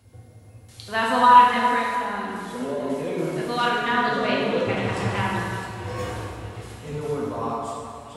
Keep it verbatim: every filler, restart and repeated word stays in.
There's a lot of different, um, there's a lot of knowledge ways you kind of have to have. In the word box.